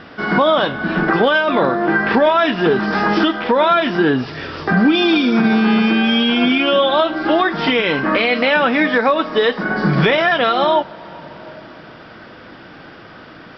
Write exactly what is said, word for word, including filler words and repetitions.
fun, glamour, prizes, surprises, Wheel of Fortune. And now here's your hostess, Vanna.